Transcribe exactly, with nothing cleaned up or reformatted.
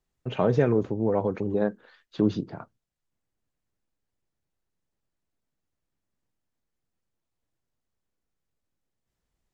长线路徒步，然后中间休息一下。